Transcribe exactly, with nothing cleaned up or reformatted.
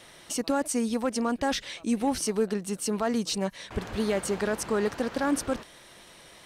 ситуации его демонтаж и вовсе выглядит символично. Предприятие «Городской электротранспорт»